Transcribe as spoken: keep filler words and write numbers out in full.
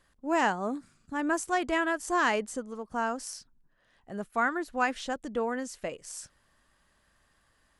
"Well, I must lie down outside," said Little Klaus, and the farmer's wife shut the door in his face.